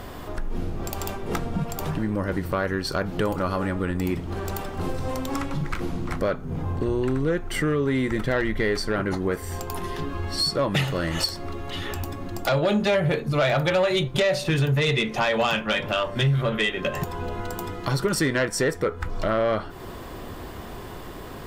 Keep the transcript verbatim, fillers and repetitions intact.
Give me more heavy fighters. I don't know how many I'm going to need. But literally the entire U K is surrounded with so many planes. I wonder who... Right, I'm going to let you guess who's invading Taiwan right now. Maybe who invaded it. I was going to say the United States, but... Uh,